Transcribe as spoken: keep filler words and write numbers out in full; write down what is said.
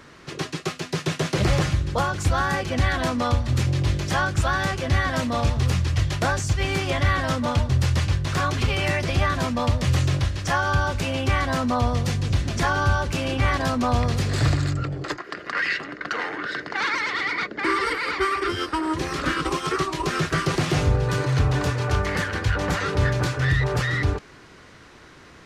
Walks like an animal, talks like an animal, must be an animal. Come hear the animals, talking animals, talking animals.